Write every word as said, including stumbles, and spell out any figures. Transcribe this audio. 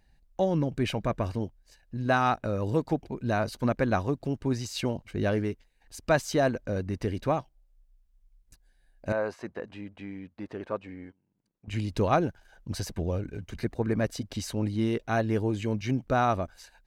en n'empêchant pas pardon, la, euh, recompo- la, ce qu'on appelle la recomposition, je vais y arriver, spatiale euh, des territoires, euh, c'est du, du, des territoires du, du littoral. Donc ça, c'est pour euh, toutes les problématiques qui sont liées à l'érosion d'une part